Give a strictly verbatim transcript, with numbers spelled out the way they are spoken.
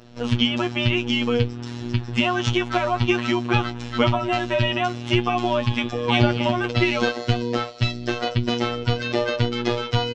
Сгибы, перегибы. Девочки в коротких юбках выполняют элемент типа мостик и наклоны вперед.